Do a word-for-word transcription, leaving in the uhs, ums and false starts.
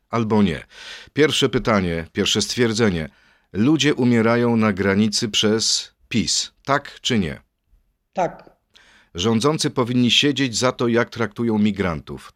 albo nie. Pierwsze pytanie, pierwsze stwierdzenie. Ludzie umierają na granicy przez PiS. Tak czy nie? Tak. Rządzący powinni siedzieć za to, jak traktują migrantów.